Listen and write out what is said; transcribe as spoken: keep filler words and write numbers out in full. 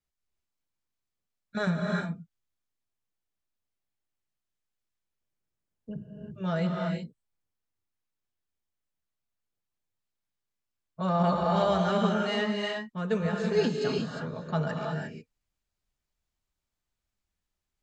うんうん。まあ、え、ああ、ああ、なるほどね。あ、でも安いじゃん、それはかなり。